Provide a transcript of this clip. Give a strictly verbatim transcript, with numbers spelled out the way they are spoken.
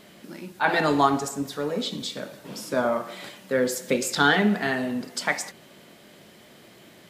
I'm in a long distance relationship, so there's FaceTime and text.